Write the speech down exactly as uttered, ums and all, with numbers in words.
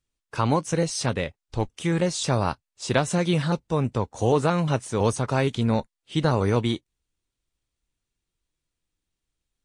貨物列車で、特急列車は、白鷺八本と鉱山発大阪行きの飛騨及び、